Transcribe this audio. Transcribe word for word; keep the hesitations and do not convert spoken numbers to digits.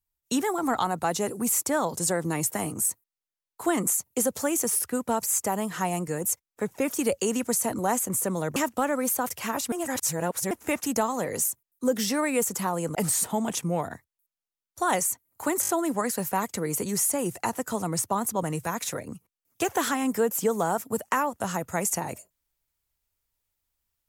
Even when we're on a budget, we still deserve nice things. Quince is a place to scoop up stunning high-end goods for fifty to eighty percent less than similar. They have buttery soft cashmere at fifty dollars, luxurious Italian, and so much more. Plus, Quince only works with factories that use safe, ethical, and responsible manufacturing. Get the high-end goods you'll love without the high price tag.